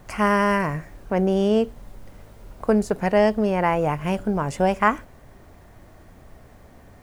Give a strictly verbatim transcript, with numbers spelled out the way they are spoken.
ค่ะวันนี้คุณสุภฤกษ์มีอะไรอยากให้คุณหมอช่วยคะ